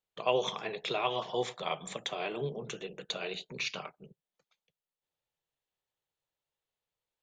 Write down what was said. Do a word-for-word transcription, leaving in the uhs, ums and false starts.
Auch eine klare Aufgabenverteilung unter den beteiligten Staaten.